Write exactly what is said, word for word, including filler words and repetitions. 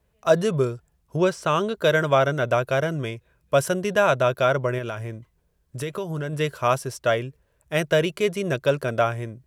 अॼु बि हूअ सांग करण वारनि अदाकारनि में पसंदीदा अदाकार बणियल आहिनि जेको हुननि जे ख़ासि स्टाइल ऐं तरीक़े जी नक़ल कंदा आहिनि।